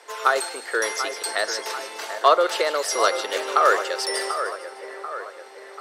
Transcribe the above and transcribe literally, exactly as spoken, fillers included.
high concurrency capacity, auto channel selection and power adjustment,